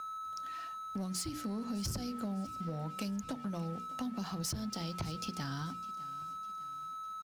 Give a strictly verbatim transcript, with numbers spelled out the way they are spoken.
黃師傅去西貢和徑督路幫個後生仔睇跌打。